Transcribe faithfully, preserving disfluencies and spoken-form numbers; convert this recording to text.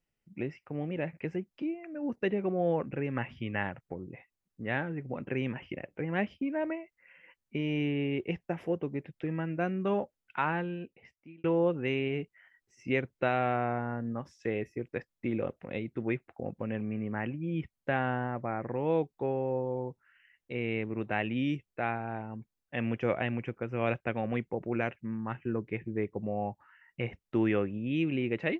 Le decís como, mira, es que sé que me gustaría como reimaginar, ponle. ¿Ya? Así como reimaginar. Reimagíname eh, esta foto que te estoy mandando al estilo de cierta, no sé, cierto estilo. Por ahí tú puedes como poner minimalista, barroco, eh, brutalista. En muchos, hay muchos casos ahora está como muy popular más lo que es de como estudio Ghibli, ¿cachai?